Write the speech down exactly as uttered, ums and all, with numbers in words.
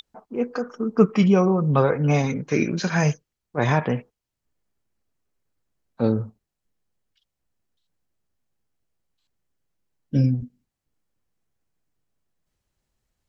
biết các thứ cực kỳ nhiều luôn mà lại nghe thấy cũng rất hay bài hát đấy. Ừ. Ừ.